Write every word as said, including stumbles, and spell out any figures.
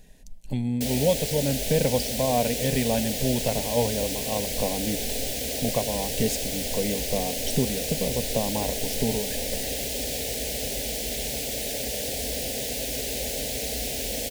Luonto-Suomen Perhosbaari erilainen puutarhaohjelma alkaa nyt. Mukavaa keskiviikkoiltaa. Studiosta toivottaa Markus Turunen.